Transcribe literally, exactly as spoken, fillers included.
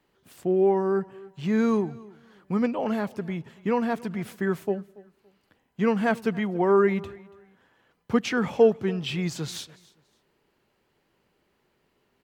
For you. Women don't have to be, you don't have to be fearful. You don't have to be worried. Put your hope in Jesus.